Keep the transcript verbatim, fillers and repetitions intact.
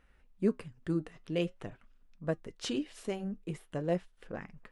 You can do that later, but the chief thing is the left flank.